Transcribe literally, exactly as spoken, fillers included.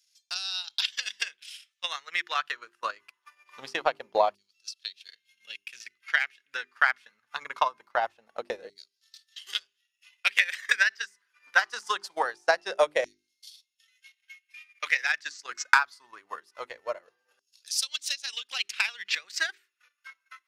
Uh, hold on, let me block it with, like, let me see if I can block it with this picture. Like, because the craption, the craption, I'm going to call it the craption. Okay, there you go. Okay, that just, that just looks worse. That just, okay. Okay, that just looks absolutely worse. Okay, whatever. Someone says I look like Tyler Joseph?